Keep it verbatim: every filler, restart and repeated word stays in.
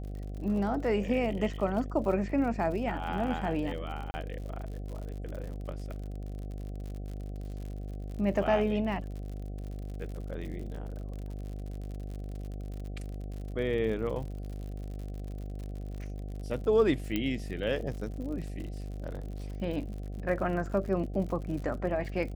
No, te dije desconozco porque es que no lo sabía, no lo sabía. Vale, vale, vale, vale, te la dejo pasar. Me toca Vale, adivinar. te toca adivinar ahora. Pero, esa estuvo difícil, ¿eh? Esa estuvo difícil, Arancha. Sí, reconozco que un, un poquito, pero es que